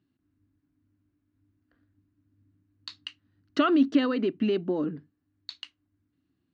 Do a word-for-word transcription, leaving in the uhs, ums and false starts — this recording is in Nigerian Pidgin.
Tomike wey dey play ball